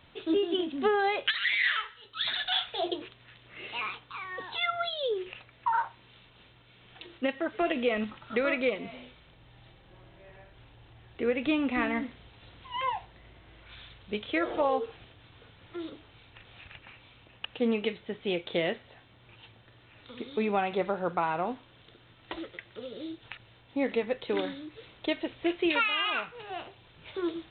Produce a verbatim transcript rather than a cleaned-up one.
Susie's foot. Chewy. Sniff her foot again. Do it again. Do it again, Connor. Be careful. Can you give Sissy a kiss? Do you want to give her her bottle? Here, give it to her. Give Sissy your bottle.